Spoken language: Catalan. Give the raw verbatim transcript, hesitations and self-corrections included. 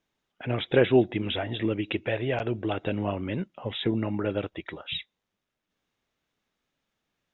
En els tres últims anys la Viquipèdia ha doblat anualment el seu nombre d'articles.